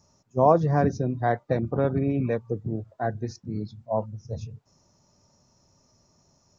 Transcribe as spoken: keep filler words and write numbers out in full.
George Harrison had temporarily left the group at this stage of the sessions.